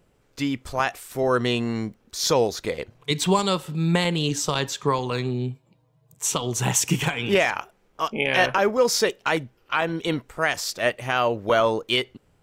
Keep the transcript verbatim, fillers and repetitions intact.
platforming Souls game. It's one of many side-scrolling Souls-esque games. Yeah. Uh, yeah. And I will say, I, I'm impressed at how well it